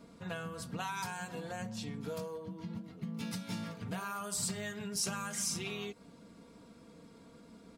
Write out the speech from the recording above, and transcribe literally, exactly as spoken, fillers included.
I was blind and let you go. Now since I see